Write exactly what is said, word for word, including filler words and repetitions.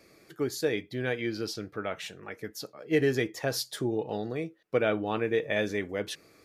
say do not use this in production. Like it's it is a test tool only, but I wanted it as a web